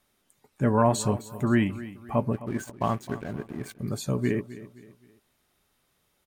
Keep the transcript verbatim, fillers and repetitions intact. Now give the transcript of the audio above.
There were also three publicly sponsored entities from the Soviet Union.